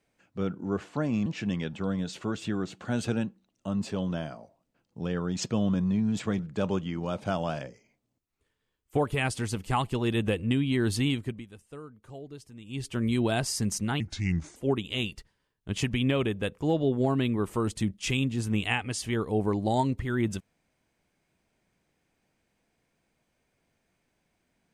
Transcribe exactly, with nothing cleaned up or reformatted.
but refrained mentioning it during his first year as president until now. Larry Spillman, News Radio W F L A. Forecasters have calculated that New Year's Eve could be the third coldest in the eastern U S since nineteen forty-eight. It should be noted that global warming refers to changes in the atmosphere over long periods of